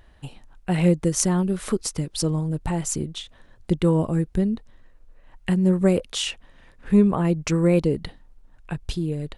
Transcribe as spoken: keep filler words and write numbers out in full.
I heard the sound of footsteps along the passage. The door opened, and the wretch, whom I dreaded, appeared.